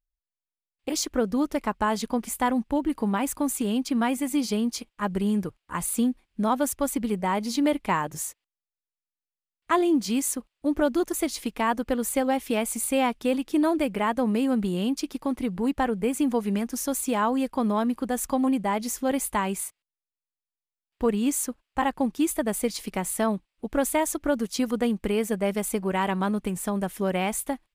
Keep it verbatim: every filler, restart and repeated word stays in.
Este produto é capaz de conquistar um público mais consciente e mais exigente, abrindo, assim, novas possibilidades de mercados. Além disso, um produto certificado pelo selo F S C é aquele que não degrada o meio ambiente e que contribui para o desenvolvimento social e econômico das comunidades florestais. Por isso, para a conquista da certificação, o processo produtivo da empresa deve assegurar a manutenção da floresta,